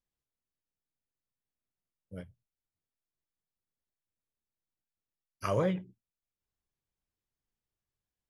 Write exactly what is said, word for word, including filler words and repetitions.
Ouais. Ah ouais?